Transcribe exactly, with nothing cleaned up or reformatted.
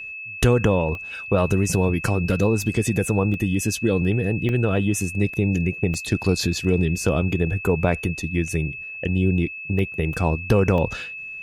Dodol. Well, the reason why we call him Dodol is because he doesn't want me to use his real name, and even though I use his nickname, the nickname is too close to his real name, so I'm gonna go back into using a new ni- nickname called Dodol.